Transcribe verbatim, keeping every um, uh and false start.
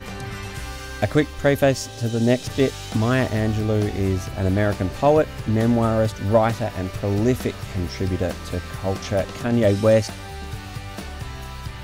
A quick preface to the next bit. Maya Angelou is an American poet, memoirist, writer, and prolific contributor to culture. Kanye West